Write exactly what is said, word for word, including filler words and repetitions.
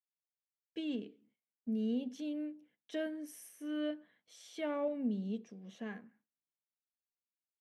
B. 尼金真丝消弭主膳。